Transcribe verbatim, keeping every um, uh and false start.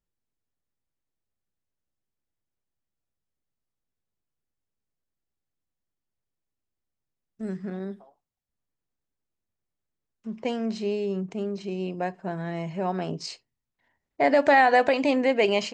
Uhum. Entendi, entendi. Bacana, é, realmente. É, deu pra, deu pra entender bem.